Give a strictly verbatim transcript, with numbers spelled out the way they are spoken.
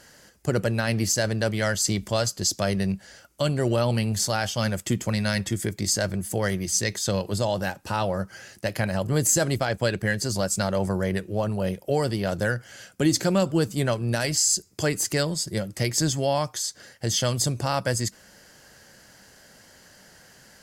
put up a ninety-seven W R C plus despite an underwhelming slash line of two twenty-nine, two fifty-seven, four eighty-six. So it was all that power that kind of helped him. With seventy-five plate appearances, let's not overrate it one way or the other. But he's come up with, you know, nice plate skills, you know, takes his walks, has shown some pop as he's